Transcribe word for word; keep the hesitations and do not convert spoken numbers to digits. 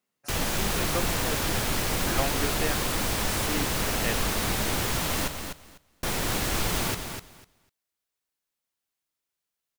Comme on a dit, l'Angleterre sait être